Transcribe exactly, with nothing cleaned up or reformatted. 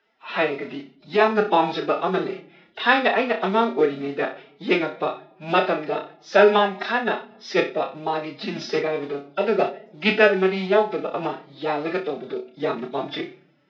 ꯍꯥꯏꯔꯒꯗꯤ ꯌꯥꯝꯅ ꯄꯥꯝꯖꯕ ꯑꯃ ꯂꯩ ꯊꯥꯏꯅ ꯑꯩꯅ ꯑꯉꯥꯡ ꯑꯣꯏꯔꯤꯉꯩꯗ ꯌꯦꯡꯉꯛꯄ ꯃꯇꯝꯗ ꯁꯜꯃꯥꯟ ꯈꯥꯟꯅ ꯁꯦꯠꯄ ꯃꯥꯒꯤ ꯖꯤꯟꯁ ꯁꯦꯒꯥꯏꯕꯗꯣ ꯑꯗꯨꯒ ꯒꯤꯇꯔ ꯃꯔꯤ ꯌꯥꯎꯗꯕ ꯑꯃ ꯌꯥꯜꯂꯒ ꯇꯧꯕꯗꯣ ꯌꯥꯝꯅ ꯄꯥꯝꯖꯩ